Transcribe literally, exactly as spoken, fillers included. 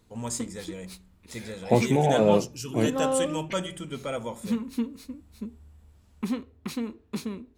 Pour moi, c'est exagéré. C'est exagéré. Et Franchement, finalement, euh, je, je ouais. regrette Non. absolument pas du tout de ne pas l'avoir fait.